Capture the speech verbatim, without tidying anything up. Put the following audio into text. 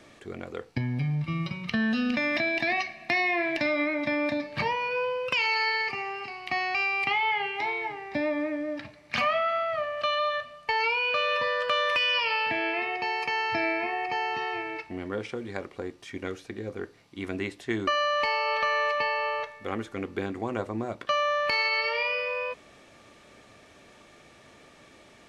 to another. Remember I showed you how to play two notes together, even these two. But I'm just going to bend one of them up.